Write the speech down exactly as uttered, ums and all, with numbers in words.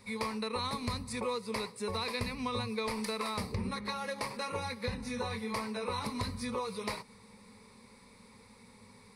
వండరా మంచి రోజులు వచ్చేదాకా నిమ్మలంగా ఉండరా ఉన్న కాడి ఉండరా గంజి దాగి వండరా మంచి రోజులు